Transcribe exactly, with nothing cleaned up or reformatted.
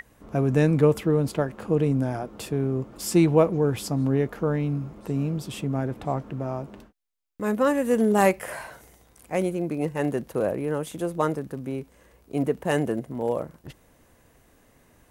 I would then go through and start coding that to see what were some reoccurring themes that she might have talked about. My mother didn't like anything being handed to her, you know, she just wanted to be independent more.